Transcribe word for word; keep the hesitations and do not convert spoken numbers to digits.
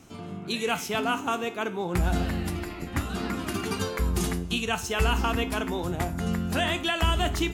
y gracias a Laja de Carmona, y gracias a Laja de Carmona, regla la de Chip.